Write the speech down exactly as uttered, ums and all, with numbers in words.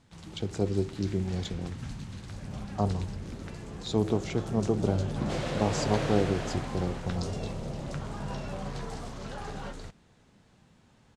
Předsevzetí vyměřil. Ano, jsou to všechno dobré, ba svaté věci, které konáte.